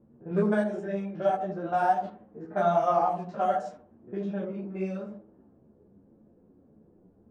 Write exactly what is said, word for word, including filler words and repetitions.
The new magazine dropped in July. It's called uh, Off the Charts, featuring Meek Mill.